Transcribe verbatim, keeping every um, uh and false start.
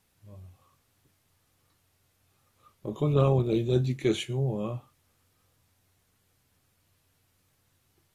Donc on a, on a une indication, hein.